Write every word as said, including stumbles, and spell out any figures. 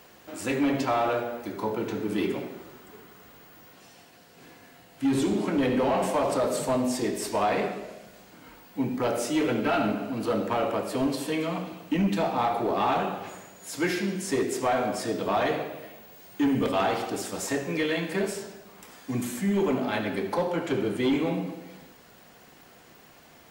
Segmentale, gekoppelte Bewegung. Wir suchen den Dornfortsatz von C zwei und platzieren dann unseren Palpationsfinger interarkual zwischen C zwei und C drei im Bereich des Facettengelenkes und führen eine gekoppelte Bewegung